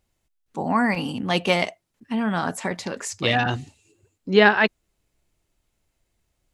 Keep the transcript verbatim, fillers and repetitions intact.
boring. Like it, I don't know. It's hard to explain. Yeah. Yeah. I